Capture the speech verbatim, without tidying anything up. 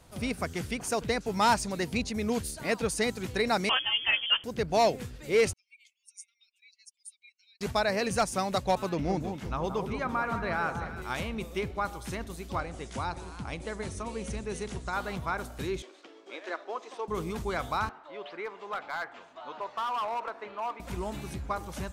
FIFA, que fixa o tempo máximo de vinte minutos entre o centro de treinamento de futebol. Este para a realização da Copa do Mundo. Na rodovia Mário Andreasa, a M T quatrocentos e quarenta e quatro, a intervenção vem sendo executada em vários trechos, entre a ponte sobre o rio Cuiabá e o trevo do Lagarto. No total, a obra tem nove quilômetros e quatrocentos